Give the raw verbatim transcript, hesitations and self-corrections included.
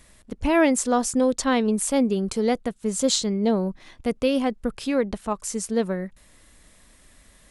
The parents lost no time in sending to let the physician know that they had procured the fox's liver.